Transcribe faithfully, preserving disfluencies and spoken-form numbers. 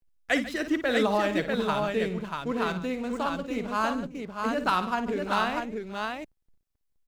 ไอ้เชี่ยที่เป็นรอยเนี่ยกูถามจริงกูถามจริงมันซ่อมมากี่พันไอ้เชี่ยสามพันถึงไหมถึงไหม